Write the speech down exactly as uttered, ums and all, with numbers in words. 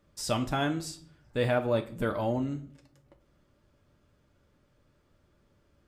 sometimes they have like their own